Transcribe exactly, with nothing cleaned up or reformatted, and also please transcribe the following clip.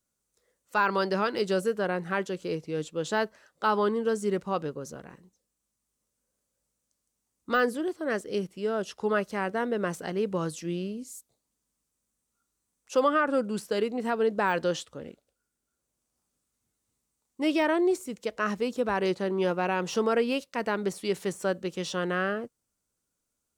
فرماندهان اجازه دارند هر جا که احتیاج باشد قوانین را زیر پا بگذارند. منظورتان از احتیاج کمک کردن به مسئله بازجویی است؟ شما هر طور دوست دارید می توانید برداشت کنید. نگران نیستید که قهوه‌ای که برایتان میآورم شما را یک قدم به سوی فساد بکشاند؟